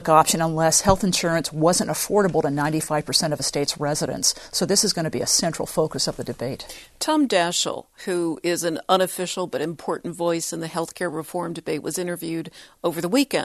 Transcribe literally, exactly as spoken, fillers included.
option unless health insurance wasn't affordable to ninety-five percent of a state's residents. So this is going to be a central focus of the debate. Tom Daschle, who is an unofficial but important voice in the healthcare reform debate, was interviewed over the weekend